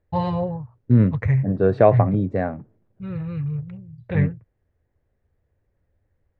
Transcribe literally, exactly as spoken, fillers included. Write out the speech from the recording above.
哦嗯，，OK，选择消防嗯役这样。嗯嗯嗯嗯，对，嗯